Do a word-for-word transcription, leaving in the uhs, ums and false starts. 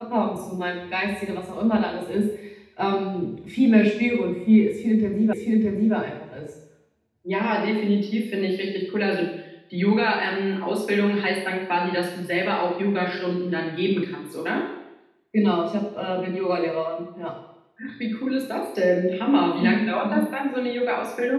Körper und zu meinem Geistige, was auch immer da alles ist, ähm, viel mehr spüre und viel, es viel intensiver, viel intensiver einfach ist. Ja, definitiv, finde ich richtig cool. Also die Yoga-Ausbildung ähm, heißt dann quasi, dass du selber auch Yogastunden dann geben kannst, oder? Genau, ich hab, äh, bin Yogalehrerin, ja. Ach, wie cool ist das denn? Hammer. Wie lange dauert das dann, so eine Yoga-Ausbildung?